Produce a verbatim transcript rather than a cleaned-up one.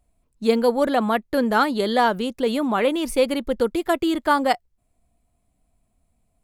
எங்க ஊர்ல மட்டும் தான் எல்லா வீட்லயும் மழைநீர் சேகரிப்பு தொட்டி கட்டியிருக்காங்க.